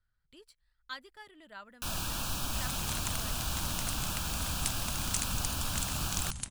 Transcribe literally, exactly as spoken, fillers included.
అధికారులు రావడం వల్ల